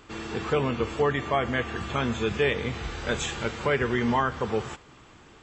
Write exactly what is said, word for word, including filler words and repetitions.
equivalent to forty-five metric tons a day. That's a, quite a remarkable